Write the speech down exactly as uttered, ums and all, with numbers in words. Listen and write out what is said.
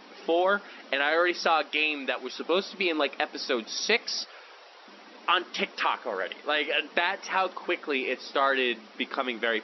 four, and I already saw a game that was supposed to be in, like, episode six on TikTok already. Like, that's how quickly it started becoming very